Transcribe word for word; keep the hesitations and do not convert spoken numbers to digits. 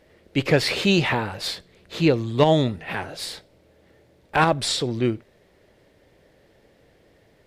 Because he has, he alone has, absolute